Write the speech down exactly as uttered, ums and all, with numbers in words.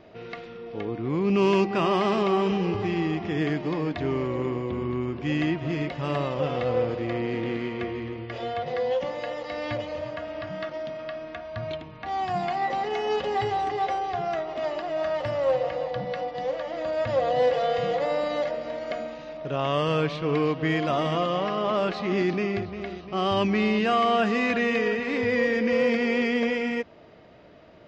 অরুণ কান্তিকে গো যোগী ভিখারি, রাস বিলাসিনী আমি আহিরে